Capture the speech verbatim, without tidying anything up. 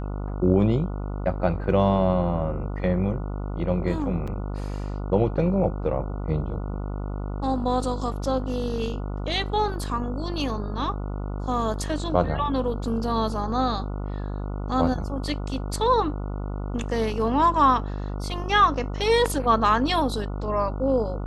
오니 약간 그런 괴물 이런 게 응. 좀 너무 뜬금없더라고 개인적으로. 어, 맞아. 갑자기 일본 장군이었나? 가 최종 맞아, 빌런으로 등장하잖아. 나는 맞아. 솔직히 처음, 그러니까 영화가 신기하게 페이스가 나뉘어져 있더라고.